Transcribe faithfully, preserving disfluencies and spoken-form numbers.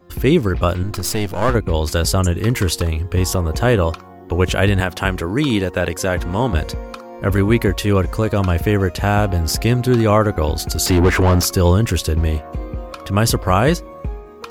favorite button to save articles that sounded interesting based on the title, but which I didn't have time to read at that exact moment. Every week or two, I'd click on my favorite tab and skim through the articles to see which ones still interested me. To my surprise,